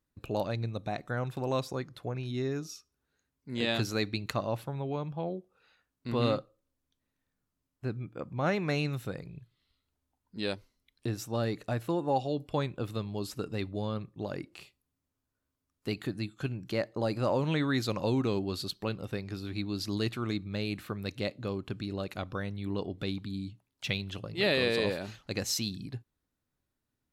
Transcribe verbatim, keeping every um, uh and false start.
plotting in the background for the last like twenty years. Yeah, because they've been cut off from the wormhole. Mm-hmm. But the my main thing, yeah, is like I thought the whole point of them was that they weren't like they could they couldn't get like the only reason Odo was a Splinter thing because he was literally made from the get go to be like a brand new little baby changeling. Yeah, that goes yeah, off, yeah, like a seed.